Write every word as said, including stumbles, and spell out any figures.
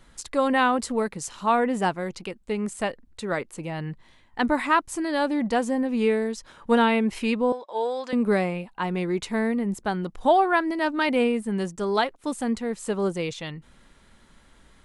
Go now to work as hard as ever to get things set to rights again, and perhaps in another dozen of years, when I am feeble, old, and grey, I may return and spend the poor remnant of my days in this delightful centre of civilization.